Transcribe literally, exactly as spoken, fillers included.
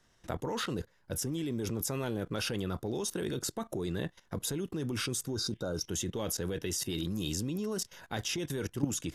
Опрошенных оценили межнациональные отношения на полуострове как спокойное, абсолютное большинство считают, что ситуация в этой сфере не изменилась, а четверть русских